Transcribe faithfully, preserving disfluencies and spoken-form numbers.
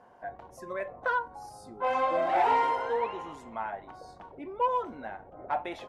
Se não é Tássio, o nome de todos os mares. E Mona, a peixe